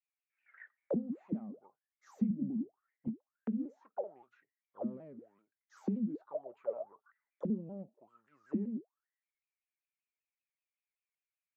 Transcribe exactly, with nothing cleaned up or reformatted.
confiável, seguro e, principalmente, leve, sendo escamoteável, com óculos, viseira